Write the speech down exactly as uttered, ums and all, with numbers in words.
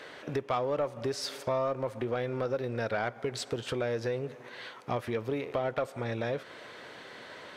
The power of this form of Divine Mother in a rapid spiritualizing of every part of my life.